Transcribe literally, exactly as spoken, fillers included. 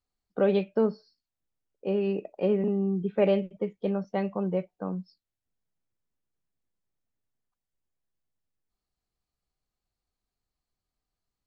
proyectos eh, en diferentes que no sean con Deftones.